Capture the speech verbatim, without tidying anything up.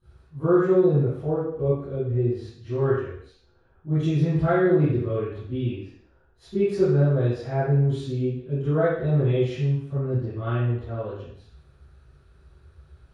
Virgil, in the fourth book of his Georgics, which is entirely devoted to bees, speaks of them as having received a direct emanation from the divine intelligence.